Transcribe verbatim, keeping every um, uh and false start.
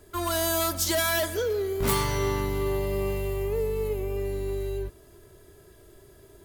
We'll just leave.